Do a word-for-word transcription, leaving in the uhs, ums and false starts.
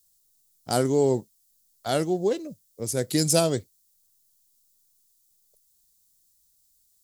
algo, algo bueno. O sea, quién sabe.